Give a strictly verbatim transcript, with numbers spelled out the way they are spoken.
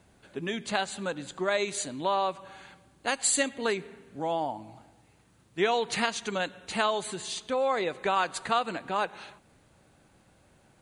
The New Testament is grace and love. That's simply wrong. The Old Testament tells the story of God's covenant. God